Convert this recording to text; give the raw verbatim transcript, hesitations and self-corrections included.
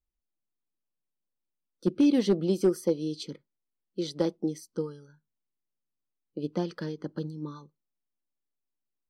Теперь уже близился вечер, и ждать не стоило. Виталька это понимал.